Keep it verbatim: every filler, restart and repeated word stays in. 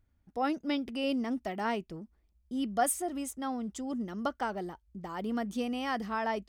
ಅಪಾಯಿಂಟ್ಮೆಂಟ್‌ಗೆ ನಂಗ್ ತಡ ಆಯ್ತು. ಈ ಬಸ್ ಸರ್ವಿಸ್‌ನ ಒಂಚೂರ್ ನಂಬಕ್ಕಾಗಲ್ಲ, ದಾರಿಮಧ್ಯೆನೇ ಅದ್ ಹಾಳಾಯ್ತು.